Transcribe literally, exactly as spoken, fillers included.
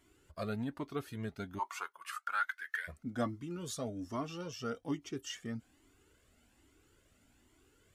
ale nie potrafimy tego przekuć w praktykę. Gambino zauważa, że Ojciec Święty